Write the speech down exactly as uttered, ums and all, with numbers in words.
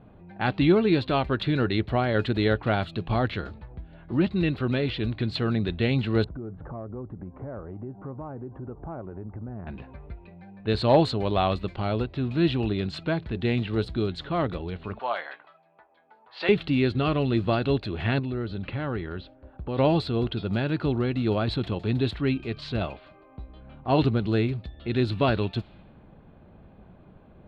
At the earliest opportunity prior to the aircraft's departure, written information concerning the dangerous goods cargo to be carried is provided to the pilot in command. This also allows the pilot to visually inspect the dangerous goods cargo if required. Safety is not only vital to handlers and carriers, but also to the medical radioisotope industry itself. Ultimately, it is vital to